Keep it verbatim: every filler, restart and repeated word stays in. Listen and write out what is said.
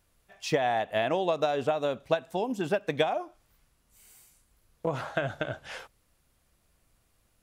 Snapchat and all of those other platforms. Is that the go?